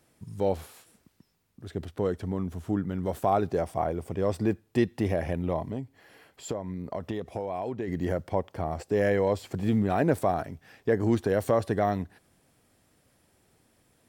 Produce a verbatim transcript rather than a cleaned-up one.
hvor, du skal passe på at ikke tage munden for fuld, men hvor farligt det er at fejle, for det er også lidt det, det her handler om, ikke? Som, og det, jeg prøver at afdække de her podcast, det er jo også, fordi det er min egen erfaring. Jeg kan huske, da jeg første gang